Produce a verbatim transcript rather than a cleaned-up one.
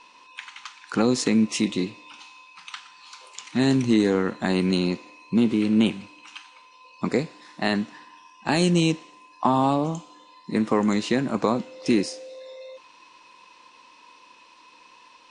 closing T D, and here I need maybe name. Okay, and I need all information about this.